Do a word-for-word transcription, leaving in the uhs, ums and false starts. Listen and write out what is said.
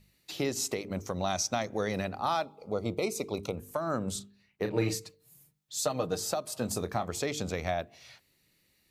his statement from last night, where in an odd, where he basically confirms at least some of the substance of the conversations they had.